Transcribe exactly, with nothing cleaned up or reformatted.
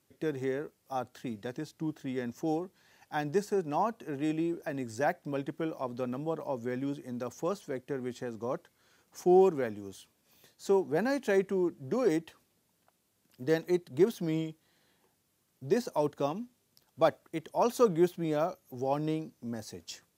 vector here are three, that is two, three and four, and this is not really an exact multiple of the number of values in the first vector which has got four values. So, when I try to do it, then it gives me this outcome, but it also gives me a warning message.